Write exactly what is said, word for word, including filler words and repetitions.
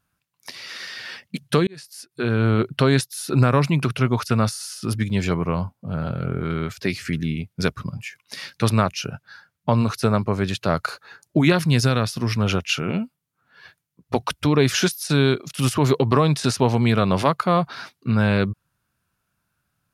I to jest, to jest narożnik, do którego chce nas Zbigniew Ziobro w tej chwili zepchnąć. To znaczy, on chce nam powiedzieć tak, ujawnię zaraz różne rzeczy, po której wszyscy, w cudzysłowie, obrońcy Sławomira Nowaka